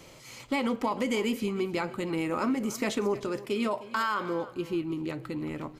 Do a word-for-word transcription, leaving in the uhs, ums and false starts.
Lei non può vedere i film in bianco e nero. A me dispiace molto perché io amo i film in bianco e nero.